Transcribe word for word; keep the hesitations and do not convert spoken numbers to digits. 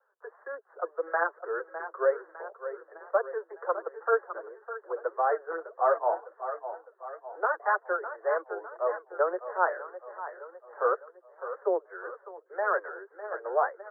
The suits of the masters be graceful, and such as become the person when the visors are off, not after examples of known attire, Turks, soldiers, mariners, and the like.